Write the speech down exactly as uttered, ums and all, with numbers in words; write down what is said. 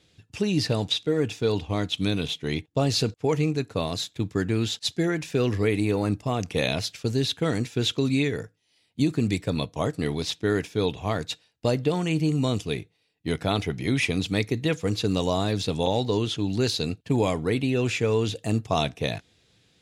Please help Spirit-Filled Hearts Ministry by supporting the cost to produce Spirit-Filled Radio and podcast for this current fiscal year. You can become a partner with Spirit-Filled Hearts by donating monthly. Your contributions make a difference in the lives of all those who listen to our radio shows and podcasts.